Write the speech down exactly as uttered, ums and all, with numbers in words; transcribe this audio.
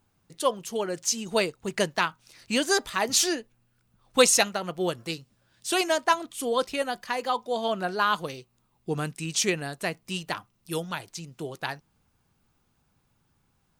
重挫的机会会更大，也就是盘势会相当的不稳定。所以呢，当昨天呢开高过后呢拉回，我们的确呢在低档有买进多单。